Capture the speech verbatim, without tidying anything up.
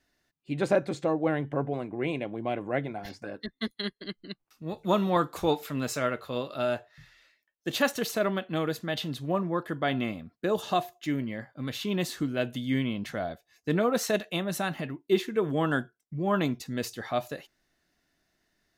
He just had to start wearing purple and green, and we might have recognized it. One more quote from this article. Uh, the Chester settlement notice mentions one worker by name, Bill Huff Junior, a machinist who led the union drive. The notice said Amazon had issued a warner, warning to Mister Huff that